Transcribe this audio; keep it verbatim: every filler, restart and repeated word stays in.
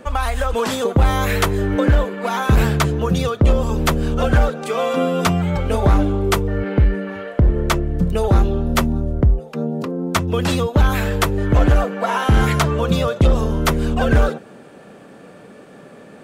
My love, money, oh, wow, oh, no, wow, money, oh, yo, oh, no, yo, no, wow, no, wow, money, oh, wow, oh, no, wow, money, oh, yo, oh, no.